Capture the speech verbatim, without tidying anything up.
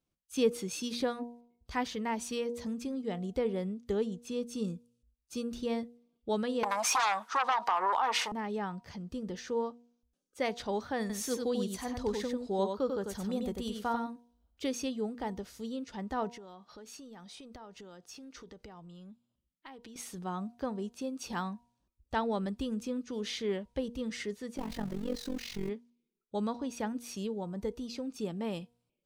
借此牺牲，他使那些曾经远离的人得以接近。今天我们也能像若望保禄二世那样肯定地说，在仇恨似乎已参透生活各个层面的地方，这些勇敢的福音传道者和信仰殉道者清楚地表明，爱比死亡更为坚强。当我们定睛注视被钉十字架上的耶稣时，我们会想起我们的弟兄姐妹，